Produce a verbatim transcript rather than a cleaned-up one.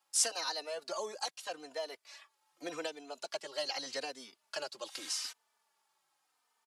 سنة على ما يبدو أو أكثر من ذلك. من هنا من منطقة الغيل على الجنادي قناة بلقيس.